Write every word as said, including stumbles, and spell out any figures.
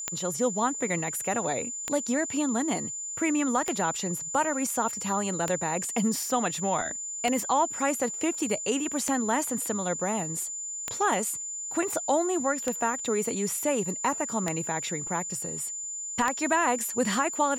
you'll want for your next getaway, like European linen, premium luggage options, buttery soft Italian leather bags, and so much more. And is all priced at fifty to eighty percent less than similar brands. Plus, Quince only works with factories that use safe and ethical manufacturing practices. Pack your bags with high-quality